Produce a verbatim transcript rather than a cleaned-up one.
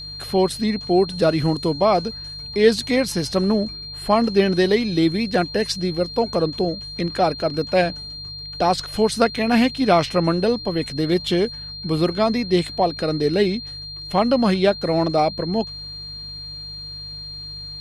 Force ਦੀ report ਜਾਰੀ ਹੋਣ ਤੋਂ ਬਾਅਦ ਏਜਡ ਕੇਅਰ ਸਿਸਟਮ ਨੂੰ ਫੰਡ ਦੇਣ ਦੇ ਲਈ ਲੇਵੀ ਜਾਂ ਟੈਕਸ ਦੀ ਵਰਤੋਂ ਕਰਨ ਤੋਂ ਇਨਕਾਰ ਕਰ ਦਿੱਤਾ ਹੈ। ਟਾਸਕ ਫੋਰਸ ਦਾ ਕਹਿਣਾ ਹੈ ਕਿ ਰਾਸ਼ਟਰਮੰਡਲ ਭਵਿੱਖ ਦੇ ਵਿੱਚ ਬਜ਼ੁਰਗਾਂ ਦੀ ਦੇਖਭਾਲ ਕਰਨ ਦੇ ਲਈ ਫੰਡ ਮੁਹੱਈਆ ਕਰਾਉਣ ਦਾ ਪ੍ਰਮੁੱਖ